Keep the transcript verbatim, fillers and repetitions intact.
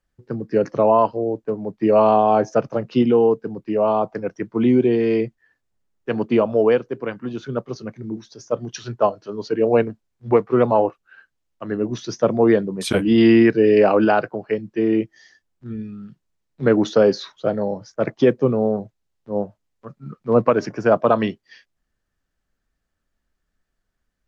te motiva el trabajo, te motiva a estar tranquilo, te motiva a tener tiempo libre, te motiva a moverte. Por ejemplo, yo soy una persona que no me gusta estar mucho sentado, entonces no sería bueno, un buen programador. A mí me gusta estar moviéndome, sí. salir, eh, hablar con gente, mmm, me gusta eso. O sea, no, estar quieto no, no, no, no me parece que sea para mí.